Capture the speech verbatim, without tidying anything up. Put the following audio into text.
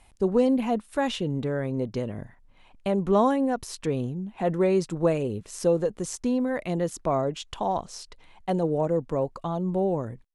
The wind had freshened during the dinner, and blowing upstream had raised waves so that the steamer and its barge tossed and the water broke on board.